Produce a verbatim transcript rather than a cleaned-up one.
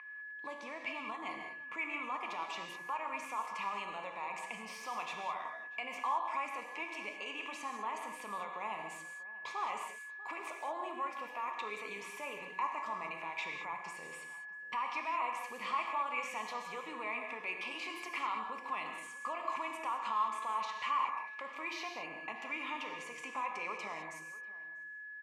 Like European linen, premium luggage options, buttery soft Italian leather bags, and so much more. And it's all priced at fifty to eighty percent less than similar brands. Plus, Quince only works with factories that use safe and ethical manufacturing practices. Pack your bags with high-quality essentials you'll be wearing for vacations to come with Quince. Go to quince.com slash pack for free shipping and three hundred sixty-five day returns.